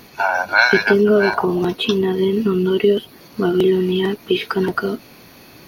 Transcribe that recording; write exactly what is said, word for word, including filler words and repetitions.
Etengabeko matxinaden ondorioz, Babilonia pixkanaka